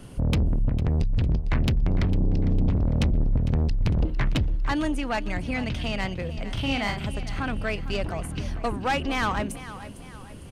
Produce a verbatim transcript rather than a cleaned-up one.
I'm Lindsay Wegner here in the K and N booth, and K and N has a ton of great vehicles, but right now I'm